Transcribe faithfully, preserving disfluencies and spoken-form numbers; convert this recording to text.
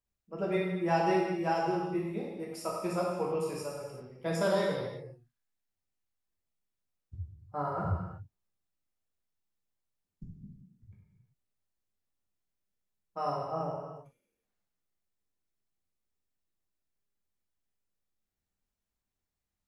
मतलब एक यादें यादों के लिए एक सबके साथ फोटो सेशन रखेंगे, कैसा रहेगा? हाँ हाँ हाँ।